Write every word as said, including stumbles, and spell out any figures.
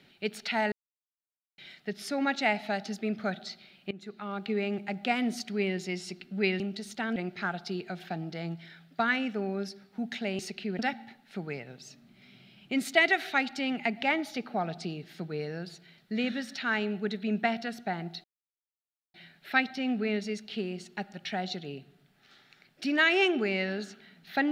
It's telling that so much effort has been put into arguing against Wales's Wales to standing parity of funding by those who claim security up for Wales. Instead of fighting against equality for Wales, Labour's time would have been better spent fighting Wales's case at the Treasury. Denying Wales funding